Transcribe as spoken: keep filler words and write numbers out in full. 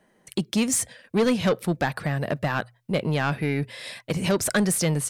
It gives really helpful background about Netanyahu. It helps understand the